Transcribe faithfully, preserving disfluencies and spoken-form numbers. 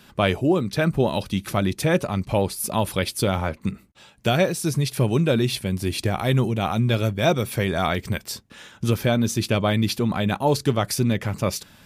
bei hohem Tempo auch die Qualität an Posts aufrechtzuerhalten. Daher ist es nicht verwunderlich, wenn sich der eine oder andere Werbefail ereignet, sofern es sich dabei nicht um eine ausgewachsene Katastrophe